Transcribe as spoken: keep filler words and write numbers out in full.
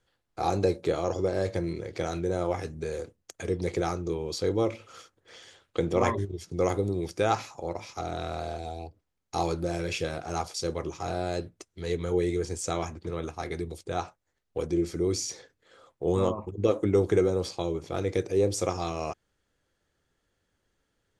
عندك اروح بقى، كان كان عندنا واحد آه، قريبنا كده عنده سايبر. كنت بروح اه. اجيب كنت بروح اجيب له المفتاح واروح آه، اقعد بقى يا باشا العب في السايبر لحد ما ما هو يجي مثلا الساعه واحدة اتنين ولا حاجه، دي المفتاح وادي له الفلوس اه. ونقضيها كلهم كده بقى انا واصحابي. فيعني كانت ايام صراحه